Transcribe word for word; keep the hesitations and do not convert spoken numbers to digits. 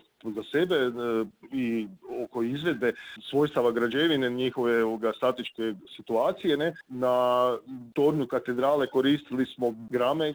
za sebe i oko izvedbe svojstava građevine, njihove ovoga, statičke situacije. Ne? Na tornju katedrale koristili smo grame